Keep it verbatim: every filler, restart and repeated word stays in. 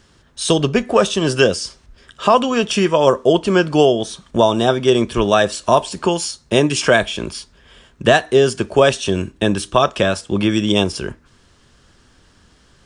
So the big question is this: how do we achieve our ultimate goals while navigating through life's obstacles and distractions? That is the question, and this podcast will give you the answer.